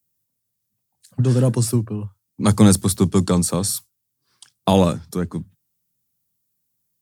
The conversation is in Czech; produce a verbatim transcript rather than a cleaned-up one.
Kdo teda postoupil? Nakonec postoupil Kansas, ale to jako